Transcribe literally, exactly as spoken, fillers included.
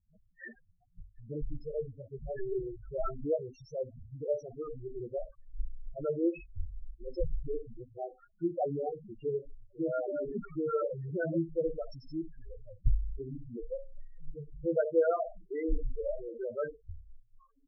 Donc, il serait du capital et un bien, mais si ça digresse un peu, vous voulez le voir. À ma gauche, la chose qui est de faire totalement, c'est que il y a un ministère qui participe, c'est lui qui le fait. Fondateur et